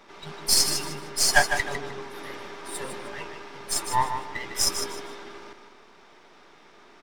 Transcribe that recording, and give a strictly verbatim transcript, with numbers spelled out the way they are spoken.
you can see such a little thing so bright and small and easy.